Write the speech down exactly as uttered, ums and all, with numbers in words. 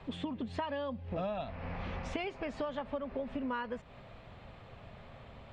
o surto de sarampo. Ah. Seis pessoas já foram confirmadas.